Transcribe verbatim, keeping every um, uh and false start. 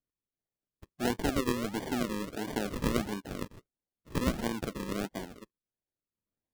located in the vicinity of Osa's origin type, not known to the real family.